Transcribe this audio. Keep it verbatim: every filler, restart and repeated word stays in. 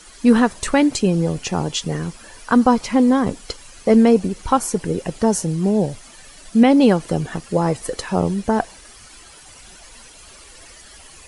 You have twenty in your charge now, and by tonight there may be possibly a dozen more. Many of them have wives at home, but